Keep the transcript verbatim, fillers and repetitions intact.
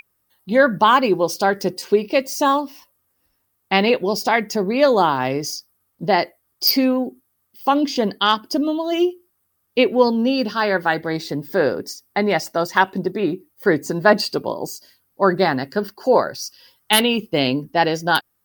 your body will start to tweak itself, and it will start to realize that to function optimally, it will need higher vibration foods. And yes, those happen to be fruits and vegetables, organic, of course. Anything that is not